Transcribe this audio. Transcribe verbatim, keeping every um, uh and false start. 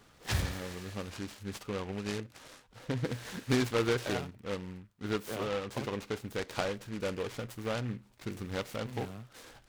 Äh, muss man natürlich nicht drum herum reden. Nee, es war sehr schön. Ja. Ähm, es ist jetzt ja. äh, natürlich auch entsprechend sehr kalt, wieder in Deutschland zu sein, für so einen Herbsteinbruch.